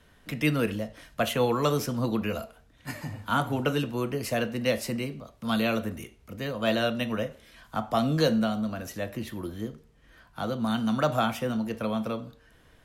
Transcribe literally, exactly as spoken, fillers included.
കിട്ടിയെന്ന് വരില്ല, പക്ഷേ ഉള്ളത് സിംഹക്കുട്ടികളാണ്. ആ കൂട്ടത്തിൽ പോയിട്ട് ശരത്തിൻ്റെ അച്ഛൻ്റെയും മലയാളത്തിൻ്റെയും പ്രത്യേക വയലാറിൻ്റെയും കൂടെ ആ പങ്ക് എന്താണെന്ന് മനസ്സിലാക്കി കൊടുക്കുകയും അത് നമ്മുടെ ഭാഷയെ നമുക്ക് എത്രമാത്രം